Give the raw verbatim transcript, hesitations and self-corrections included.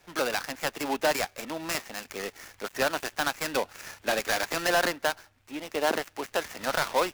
ejemplo de la agencia tributaria en un mes en el que los ciudadanos están haciendo la declaración de la renta, tiene que dar respuesta el señor Rajoy.